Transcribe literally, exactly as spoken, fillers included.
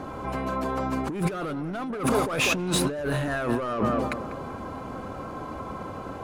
We've got a number of questions that have uh,